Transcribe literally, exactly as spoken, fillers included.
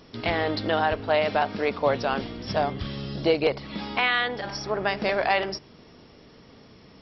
and know how to play about three chords on. So dig it. And this is one of my favorite items.